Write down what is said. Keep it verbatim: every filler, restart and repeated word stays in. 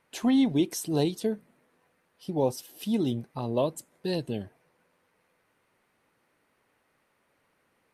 Three weeks later, he was feeling a lot better.